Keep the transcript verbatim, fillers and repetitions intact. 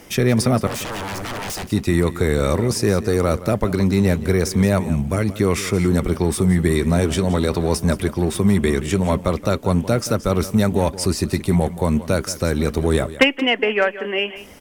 Šeriems metams sakyti, jog Rusija tai yra ta pagrindinė grėsmė Baltijos šalių nepriklausomybei, na ir žinoma Lietuvos nepriklausomybei, ir žinoma per tą kontekstą, per sniego susitikimo kontekstą Lietuvoje. Taip, nebejotinai.